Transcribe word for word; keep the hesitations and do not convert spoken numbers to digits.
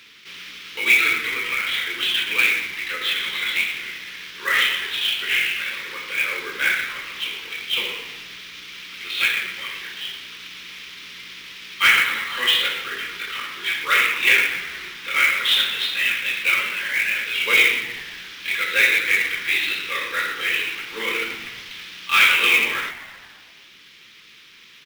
But we couldn't do it last night. It was too late because, you know what I mean? The Russians were suspicious, man. What the hell? We're back up and so forth and so on. The second point is, I haven't come across that bridge with the Congress right yet that I want to send this damn thing down there and have this waiting because they can pick the pieces of the reservation with Ruda. I'm a little more